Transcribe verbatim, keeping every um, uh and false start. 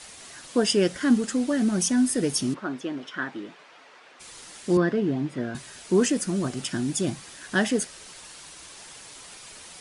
或是看不出外貌相似的情况间的差别。我的原则不是从我的成见，而是